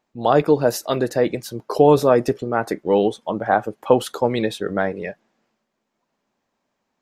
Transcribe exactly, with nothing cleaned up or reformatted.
Michael has undertaken some quasi-diplomatic roles on behalf of post-communist Romania.